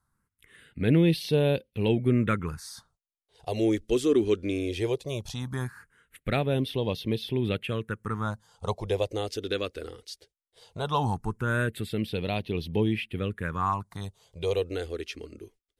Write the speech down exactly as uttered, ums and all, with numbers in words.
Jmenuji se Logan Douglas a můj pozoruhodný životní příběh v pravém slova smyslu začal teprve roku devatenáct set devatenáct. Nedlouho poté, co jsem se vrátil z bojišť velké války do rodného Richmondu.